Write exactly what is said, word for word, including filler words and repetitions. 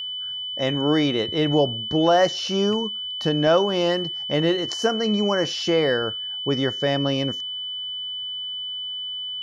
and read it. It will bless you to no end, and it, it's something you want to share with your family and friends.